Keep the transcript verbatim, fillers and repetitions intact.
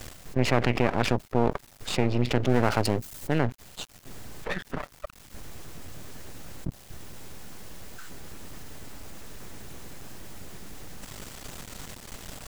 নেশা থেকে আসক্ত সেই জিনিসটা দূরে রাখা যায়, তাই না?